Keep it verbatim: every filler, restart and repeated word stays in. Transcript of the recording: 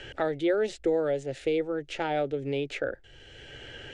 Our dearest Dora is a favored child of nature.